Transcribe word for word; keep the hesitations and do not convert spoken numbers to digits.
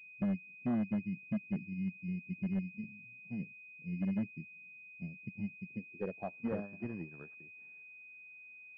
university, uh, to pass the test to get a possibility yeah, yeah. to get into the university.